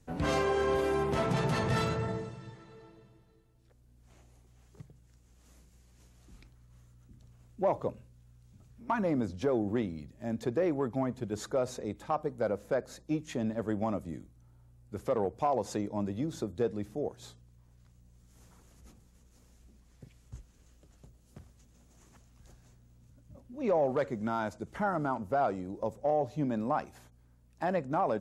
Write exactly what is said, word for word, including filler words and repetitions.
Welcome. My name is Joe Reed, and today we're going to discuss a topic that affects each and every one of you, the federal policy on the use of deadly force. We all recognize the paramount value of all human life and acknowledge